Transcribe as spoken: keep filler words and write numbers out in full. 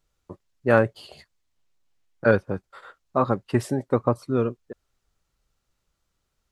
Yani ki- evet evet. Kanka kesinlikle katılıyorum.